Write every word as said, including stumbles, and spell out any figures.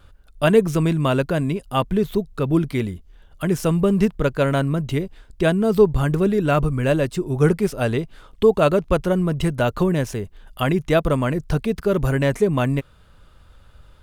अनेक जमीन मालकांनी आपली चूक कबूल केली आणि संबंधित प्रकरणांमध्ये त्यांना जो भांडवली लाभ मिळाल्याचे उघडकीस आले, तो कागदपत्रांमध्ये दाखवण्याचे आणि त्याप्रमाणे थकीत कर भरण्याचे मान्य